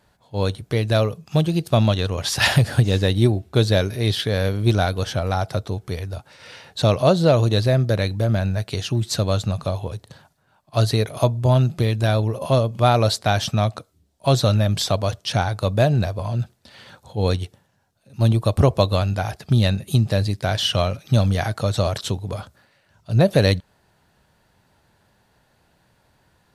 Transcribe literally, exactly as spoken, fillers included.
hogy például mondjuk itt van Magyarország, hogy ez egy jó, közel és világosan látható példa. Szóval azzal, hogy az emberek bemennek és úgy szavaznak, ahogy, azért abban például a választásnak az a nem szabadsága benne van, hogy mondjuk a propagandát milyen intenzitással nyomják az arcukba. Ne feledj,